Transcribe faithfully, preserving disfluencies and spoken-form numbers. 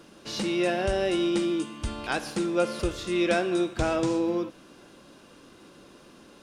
試合明日はそ知らぬ顔